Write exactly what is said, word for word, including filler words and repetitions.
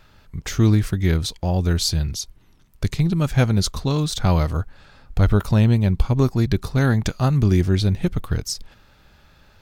truly forgives all their sins. The kingdom of heaven is closed, however, by proclaiming and publicly declaring to unbelievers and hypocrites